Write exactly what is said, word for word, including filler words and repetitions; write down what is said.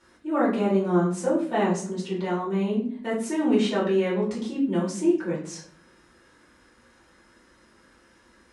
You are getting on so fast, Mister Delamain, that soon we shall be able to keep no secrets.